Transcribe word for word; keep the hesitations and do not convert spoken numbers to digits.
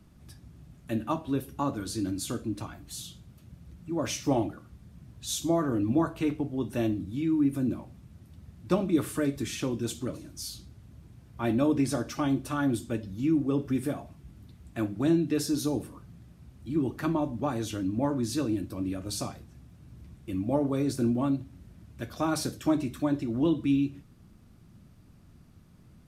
and uplift others in uncertain times. You are stronger, smarter, and more capable than you even know. Don't be afraid to show this brilliance. I know these are trying times, but you will prevail. And when this is over, you will come out wiser and more resilient on the other side. In more ways than one, the class of twenty twenty will be